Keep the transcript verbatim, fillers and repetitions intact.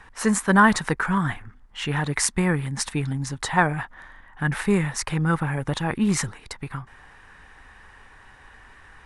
Since the night of the crime, she had experienced feelings of terror, and fears came over her that are easily to become.